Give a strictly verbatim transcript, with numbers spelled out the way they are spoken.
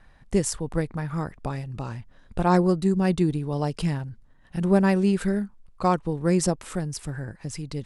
This will break my heart by and by, but I will do my duty while I can, and when I leave her, God will raise up friends for her as he did